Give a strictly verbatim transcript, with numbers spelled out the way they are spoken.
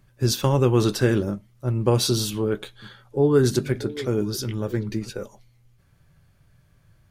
His father was a tailor, and Boss's work always depicted clothes in loving detail.